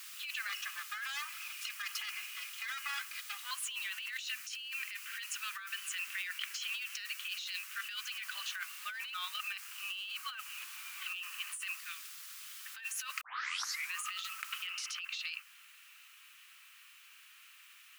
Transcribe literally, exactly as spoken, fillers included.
Thank you, Director Roberto, Superintendent Ben Karabach, the whole senior leadership team, and Principal Robinson for your continued dedication for building a culture of learning all of my belonging in Simcoe. I'm so proud to see this vision begin to take shape.